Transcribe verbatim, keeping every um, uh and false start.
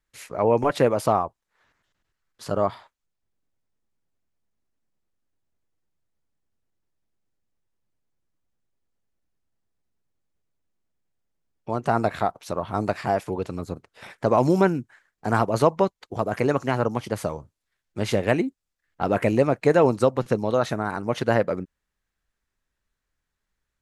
هو الماتش هيبقى صعب بصراحة. هو انت عندك حق بصراحة، عندك حق في وجهة النظر دي. طب عموما انا هبقى اظبط وهبقى اكلمك نحضر الماتش ده سوا. ماشي يا غالي. هبقى اكلمك كده ونظبط الموضوع عشان الماتش ده هيبقى